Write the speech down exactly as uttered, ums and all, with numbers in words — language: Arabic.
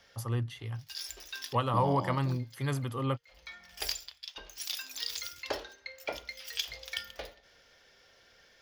حصلتش يعني، ولا هو آه. كمان في ناس بتقول لك